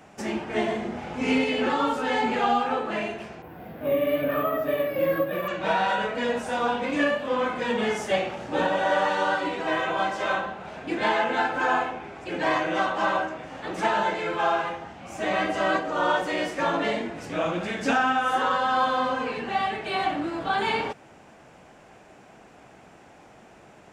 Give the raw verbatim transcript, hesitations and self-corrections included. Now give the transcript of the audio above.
He knows when you're awake. He knows if you've been bad or good, so be good for goodness sake. Well, you better watch out. You better not cry. You better not pout. I'm telling you why. Santa Claus is coming. He's coming to town. So you better get a move on it.